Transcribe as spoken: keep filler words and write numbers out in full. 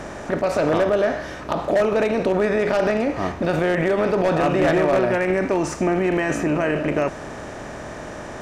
के पास अवेलेबल है, आप कॉल करेंगे तो भी दिखा देंगे, हाँ। तो वीडियो में तो बहुत जल्दी आने वाला है। करेंगे तो उसमें भी मैं सिल्वर रेप्लिका